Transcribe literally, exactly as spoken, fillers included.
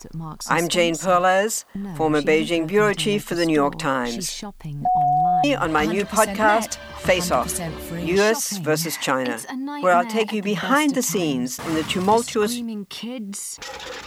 I'm Jane Perlez, former Beijing bureau chief for The New York Times. On my new podcast, Face Off, U S versus China, where I'll take you behind the scenes in the tumultuous